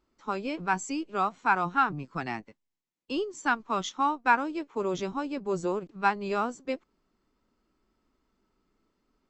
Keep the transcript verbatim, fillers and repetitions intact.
های وسیع را فراهم می کند. این سمپاش‌ها برای پروژه‌های بزرگ و نیاز به